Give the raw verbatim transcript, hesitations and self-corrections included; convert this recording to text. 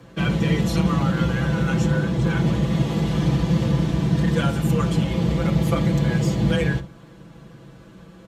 Update somewhere or other, I'm not sure exactly. twenty fourteen, what a fucking mess. Later.